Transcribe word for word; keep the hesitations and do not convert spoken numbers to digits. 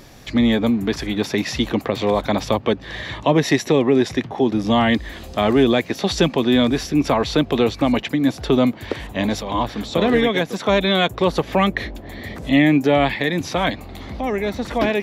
Many of them basically just A C compressor, all that kind of stuff, but obviously it's still a really sleek, cool design. I really like it. So simple, you know, these things are simple, there's not much maintenance to them, and it's awesome. So there we go, guys. Let's go ahead and uh, close the front and uh, head inside. All right, guys, let's go ahead and